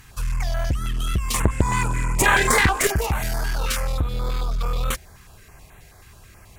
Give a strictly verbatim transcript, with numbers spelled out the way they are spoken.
Turn down for what?